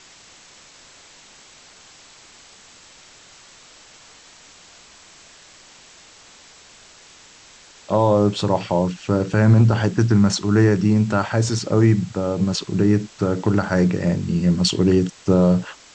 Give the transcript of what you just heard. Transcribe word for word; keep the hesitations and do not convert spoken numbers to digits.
اه بصراحة ف- فاهم انت حتة المسؤولية دي، انت حاسس قوي بمسؤولية كل حاجة، يعني مسؤولية